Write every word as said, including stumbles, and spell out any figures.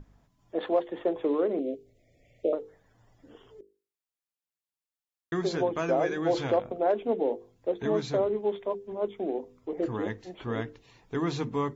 Es was de Santorini. So, there was, a, by the way, there was a, stuff imaginable. That's the most valuable stuff imaginable. Correct, correct. There was a book